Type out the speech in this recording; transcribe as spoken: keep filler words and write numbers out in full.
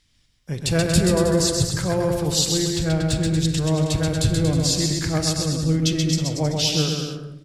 A tattoo artist with colorful sleeve tattoos draw a tattoo on a seated customer in blue jeans and a white shirt.